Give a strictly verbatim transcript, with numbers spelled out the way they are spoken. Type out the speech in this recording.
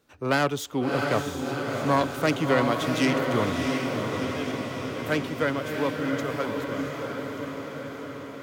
Lauder School of Government. Mark, thank you very much indeed for joining me. Thank you very much for welcoming me to your home as well.